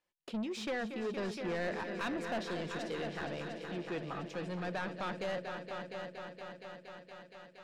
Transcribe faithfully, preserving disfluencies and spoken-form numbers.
Can you share a few of those here? I'm especially interested in having a few good mantras in my back pocket.